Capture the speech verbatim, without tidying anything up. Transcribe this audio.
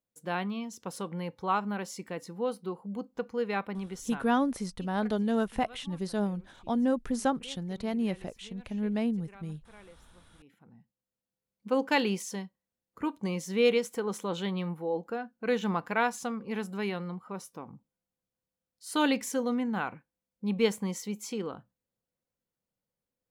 He grounds his demand on no affection of his own, on no presumption that any affection can remain with me. Волколисы – крупные звери с телосложением волка, рыжим окрасом и раздвоенным хвостом. Соликс Иллюминар – небесные светила.